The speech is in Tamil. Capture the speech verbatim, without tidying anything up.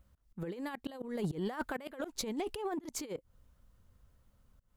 வெளிநாட்டுல உள்ள எல்லா கடைகளும் சென்னைக்கே வந்துருச்சு.